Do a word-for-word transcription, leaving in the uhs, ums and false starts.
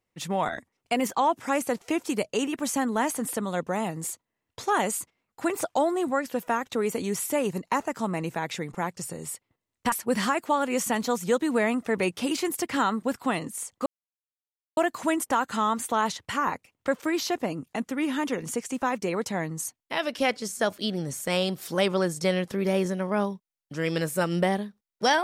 more. And is all priced at fifty to eighty percent less than similar brands. Plus, Quince only works with factories that use safe and ethical manufacturing practices. Plus, with high-quality essentials you'll be wearing for vacations to come with Quince. Go, go to quince.com slash pack for free shipping and three sixty-five day returns. Ever catch yourself eating the same flavorless dinner three days in a row? Dreaming of something better?